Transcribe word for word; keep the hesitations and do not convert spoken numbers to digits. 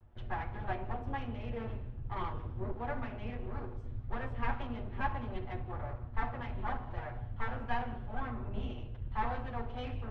factor, like what's my native, um, what are my native roots? What is happening in, happening in Ecuador? How can I help there? How does that inform me? How is it okay for